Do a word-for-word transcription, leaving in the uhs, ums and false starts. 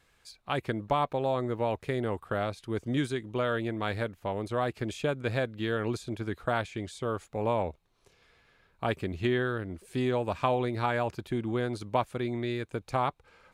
I can bop along the volcano crest with music blaring in my headphones, or I can shed the headgear and listen to the crashing surf below. I can hear and feel the howling high-altitude winds buffeting me at the top,